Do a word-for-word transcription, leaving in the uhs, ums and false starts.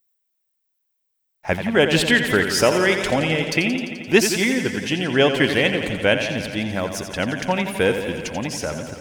Have you registered for Accelerate twenty eighteen? This year, the Virginia Realtors Annual Convention is being held September twenty-fifth through the twenty-seventh